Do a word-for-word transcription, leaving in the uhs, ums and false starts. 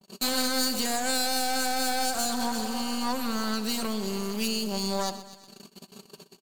جاءهم منذر منهم